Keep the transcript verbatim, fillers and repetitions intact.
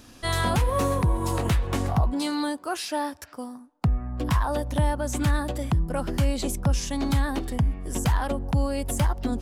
Обніми кошатко, але треба знати про хижість кошеняти, за руку і цапнути.